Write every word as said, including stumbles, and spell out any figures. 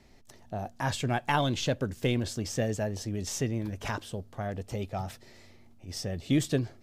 Uh, astronaut Alan Shepard famously says that as he was sitting in the capsule prior to takeoff, he said, "Houston,